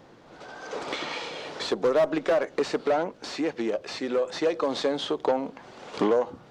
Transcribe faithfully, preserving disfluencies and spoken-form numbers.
Se podrá aplicar ese plan si, es vía, si, lo, si hay consenso con los